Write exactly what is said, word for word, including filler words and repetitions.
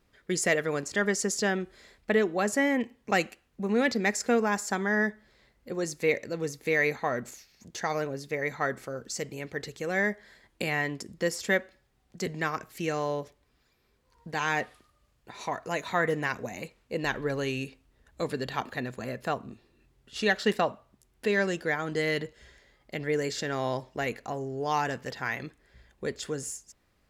reset everyone's nervous system. But it wasn't like when we went to Mexico last summer, it was very, it was very hard. Traveling was very hard for Sydney in particular. And this trip did not feel that hard, like hard in that way, in that really over the top kind of way. It felt, she actually felt fairly grounded and relational, like a lot of the time, which was